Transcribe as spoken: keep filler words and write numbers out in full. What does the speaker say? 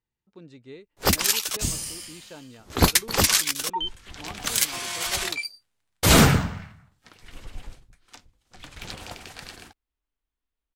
ಪುಂಜಿಗೆ ನೈಋತ್ಯ ಮತ್ತು ಈಶಾನ್ಯ ಎರಡೂ ದಿಕ್ಕಿನಿಂದಲೂ ಮಾನ್ಸೂನ್ ಮಾರುತ ತಡೆಯುತ್ತದೆ.